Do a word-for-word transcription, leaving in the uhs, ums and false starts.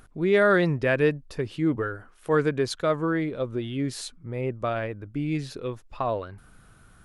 We are indebted to Huber for the discovery of the use made by the bees of pollen.